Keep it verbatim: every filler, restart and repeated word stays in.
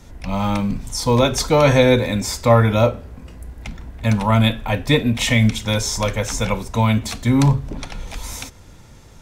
Um, so let's go ahead and start it up and run it. I didn't change this like I said I was going to do.